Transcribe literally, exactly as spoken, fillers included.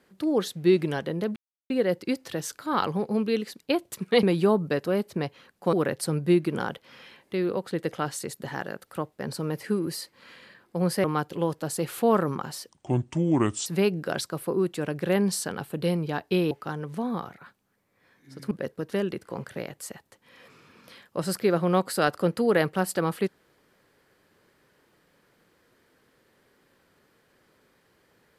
kontorsbyggnaden, det blir ett yttre skal. Hon, hon blir liksom ett med, med jobbet och ett med kontoret som byggnad. Det är ju också lite klassiskt det här att kroppen som ett hus. Och hon säger om att låta sig formas. Kontorets väggar ska få utgöra gränserna för den jag är och kan vara. Så hon vet på ett väldigt konkret sätt. Och så skriver hon också att kontoret är en plats där man flyttar